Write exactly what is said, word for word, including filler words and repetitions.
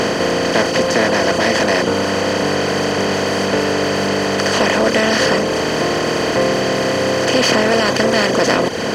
รับพิจารณาและให้คะแนนขอโทษด้วยนะคะที่ใช้เวลาตั้งนานกว่าจะ